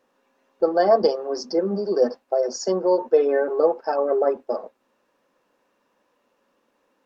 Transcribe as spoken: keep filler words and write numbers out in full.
The landing was dimly lit by a single Bayer low-power light bulb.